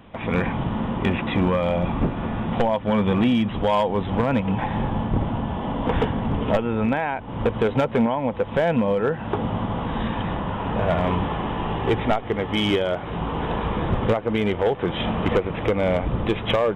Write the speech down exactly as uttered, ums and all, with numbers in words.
is to uh, pull off one of the leads while it was running. Other than that, if there's nothing wrong with the fan motor, um, it's not going to be uh, there's not going to be any voltage because it's going to discharge